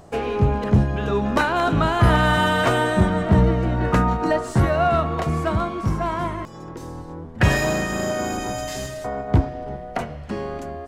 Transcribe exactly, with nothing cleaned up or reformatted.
Blow my mind, let's show some sign.